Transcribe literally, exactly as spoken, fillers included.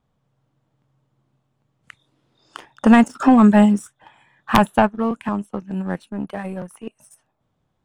The Knights of Columbus has several councils in the Richmond Diocese.